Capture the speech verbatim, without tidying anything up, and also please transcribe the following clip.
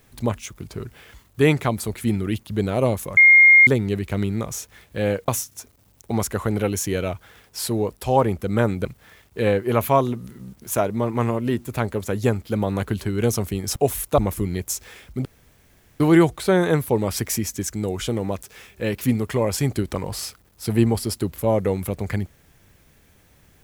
till machokultur. Det är en kamp som kvinnor och icke-binära har fört länge vi kan minnas. Eh, fast om man ska generalisera så tar inte män den. Eh, I alla fall så här, man, man har lite tankar om så här gentlemannakulturen som finns. Ofta har funnits. Men då var det också en, en form av sexistisk notion om att eh, kvinnor klarar sig inte utan oss. Så vi måste stå upp för dem för att de kan inte